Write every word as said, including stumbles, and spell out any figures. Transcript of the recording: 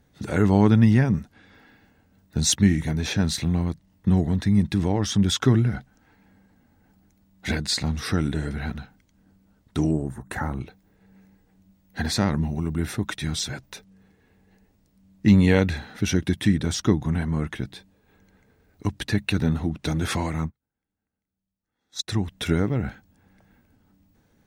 Där var den igen. Den smygande känslan av att någonting inte var som det skulle. Rädslan sköljde över henne. Dov och kall. Hennes armhålor blev fuktiga av svett. Ingegärd försökte tyda skuggorna i mörkret. Upptäcka den hotande faran. Stråtrövare.